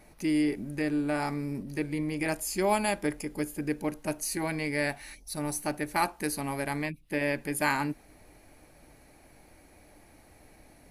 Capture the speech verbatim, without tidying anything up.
effetti del- dell'immigrazione, perché queste deportazioni che sono state fatte sono veramente pesanti.